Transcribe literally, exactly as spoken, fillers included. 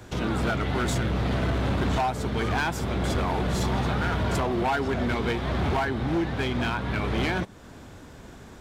That a person could possibly ask themselves. So why would know they? Why would they not know the answer?